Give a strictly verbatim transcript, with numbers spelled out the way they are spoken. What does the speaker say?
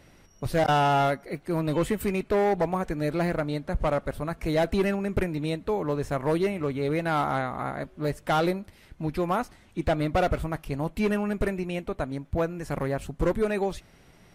O sea, con Negocio Infinito vamos a tener las herramientas para personas que ya tienen un emprendimiento, lo desarrollen y lo lleven a, a, a lo escalen mucho más, y también para personas que no tienen un emprendimiento también pueden desarrollar su propio negocio